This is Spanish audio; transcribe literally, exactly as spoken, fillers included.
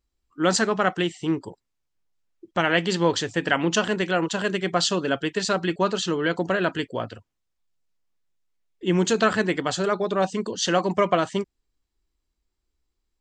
Lo han sacado para Play cinco, para la Xbox, etcétera. Mucha gente, claro, mucha gente que pasó de la Play tres a la Play cuatro se lo volvió a comprar en la Play cuatro. Y mucha otra gente que pasó de la cuatro a la cinco se lo ha comprado para la cinco.